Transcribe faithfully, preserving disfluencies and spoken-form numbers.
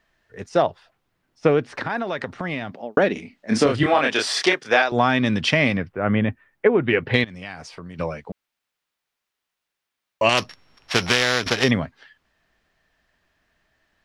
itself. So it's kind of like a preamp already. And so if you want to just skip that line in the chain, if I mean, it would be a pain in the ass for me to like up to there. But anyway,